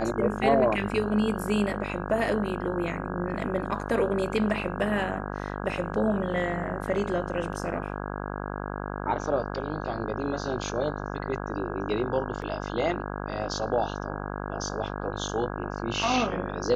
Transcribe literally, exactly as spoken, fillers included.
انا الفيلم كان اه فيه أغنية زينة بحبها قوي له، يعني من, من أكتر أغنيتين بحبها بحبهم لفريد الأطرش بصراحة. عارفه، لو اتكلمت عن قديم مثلا شويه في فكره ال- القديم برضو في الافلام، آه صباح طبعا. لا، صباح كان صوت مفيش اه آه، زي